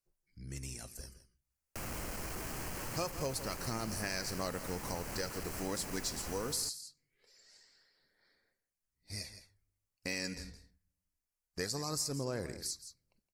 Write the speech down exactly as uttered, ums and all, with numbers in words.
many of them. HuffPost dot com has an article called Death or Divorce, Which is Worse? And there's a lot of similarities.